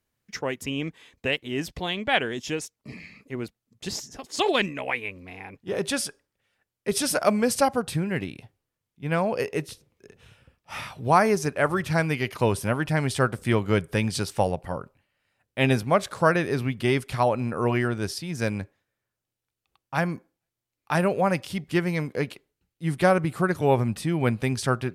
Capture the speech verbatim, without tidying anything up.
Detroit team that is playing better. It's just, it was just so, so annoying, man. Yeah, it just, it's just a missed opportunity. You know, it, it's, why is it every time they get close and every time we start to feel good, things just fall apart? And as much credit as we gave Colliton earlier this season, I'm, I don't want to keep giving him, like, you've got to be critical of him too when things start to